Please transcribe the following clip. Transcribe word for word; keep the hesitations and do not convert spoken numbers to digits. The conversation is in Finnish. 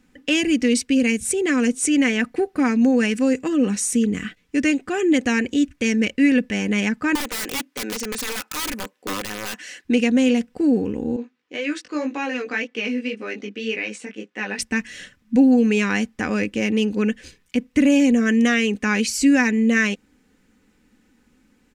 erityispiirre, että sinä olet sinä ja kukaan muu ei voi olla sinä. Joten kannetaan itteemme ylpeänä ja kannetaan itteemme semmoisella arvokkuudella, mikä meille kuuluu. Ja just kun on paljon kaikkea hyvinvointipiireissäkin tällaista buumia, että oikein niin kuin, että treenaa näin tai syö näin.